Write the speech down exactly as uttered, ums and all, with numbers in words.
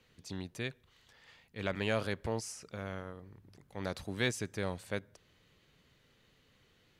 légitimité. Et la meilleure réponse euh, qu'on a trouvée, c'était en fait